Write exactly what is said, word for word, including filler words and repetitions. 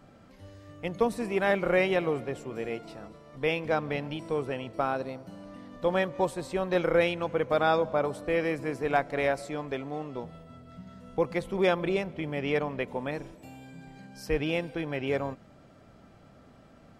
Entonces dirá el Rey a los de su derecha: vengan, benditos de mi Padre, tomen posesión del reino preparado para ustedes desde la creación del mundo. Porque estuve hambriento y me dieron de comer, sediento y me dieron